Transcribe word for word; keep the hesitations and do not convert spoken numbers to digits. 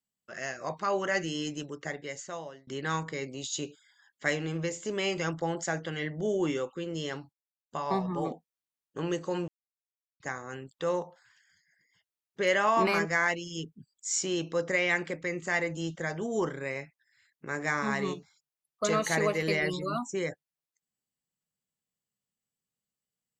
eh, ho paura di, di buttare via i soldi, no? Che dici, fai un investimento, è un po' un salto nel buio, quindi è un po', Mhm. boh, non mi convince tanto, però Men- magari sì, potrei anche pensare di tradurre, magari mhm. Conosci cercare qualche delle lingua? agenzie.